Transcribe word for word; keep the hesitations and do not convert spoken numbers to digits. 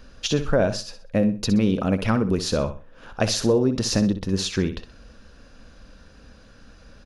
Depressed, and to me, unaccountably so, I slowly descended to the street.